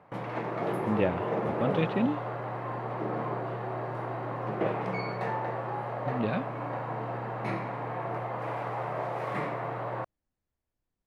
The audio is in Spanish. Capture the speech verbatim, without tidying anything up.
Ya. ¿Y cuántos años tiene? Ya.